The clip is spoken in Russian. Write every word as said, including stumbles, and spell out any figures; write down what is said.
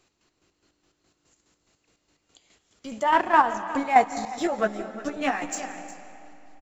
пидарас блядь ебаный блядь